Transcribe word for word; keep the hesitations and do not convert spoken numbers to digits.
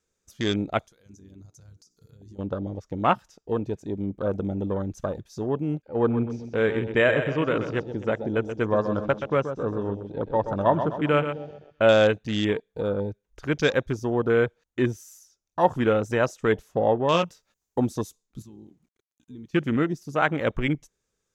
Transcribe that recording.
vielen aktuellen Serien hat sie halt äh, hier und da mal was gemacht und jetzt eben bei The Mandalorian zwei Episoden. Und, und äh, in der Episode, also ich habe gesagt, die letzte war so eine Fetch Quest, also er braucht sein Raumschiff wieder. Äh, die äh, dritte Episode ist auch wieder sehr straightforward, um es so, so limitiert wie möglich zu sagen. Er bringt